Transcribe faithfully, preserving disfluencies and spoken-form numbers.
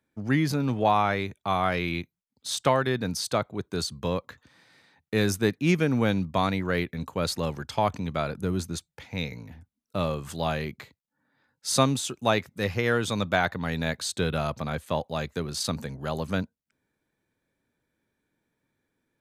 reason why I started and stuck with this book is that even when Bonnie Raitt and Questlove were talking about it, there was this ping of like some s- like the hairs on the back of my neck stood up and I felt like there was something relevant.